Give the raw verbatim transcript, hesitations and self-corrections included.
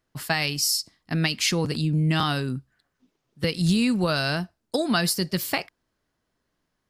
face and make sure that you know that you were almost a defect